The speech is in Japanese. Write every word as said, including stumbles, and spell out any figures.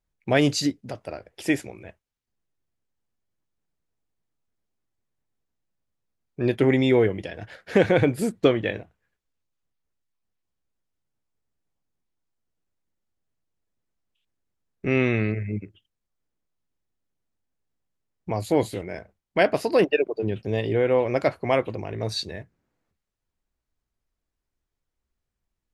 毎日だったらきついですもんね。ネットフリ見ようよみたいな。ずっとみたいな。うん。まあそうですよね。まあやっぱ外に出ることによってね、いろいろ中含まることもありますしね。